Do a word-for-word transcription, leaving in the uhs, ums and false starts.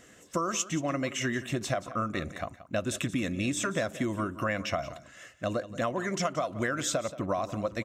First, you want to make sure your kids have earned income. Now, this could be a niece or nephew or a grandchild. Now, let, now we're going to talk about where to set up the Roth and what they